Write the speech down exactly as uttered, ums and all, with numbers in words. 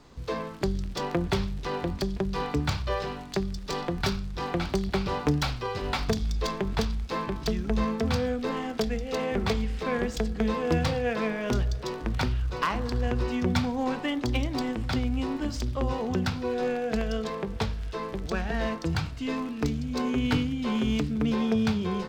Why did you leave me?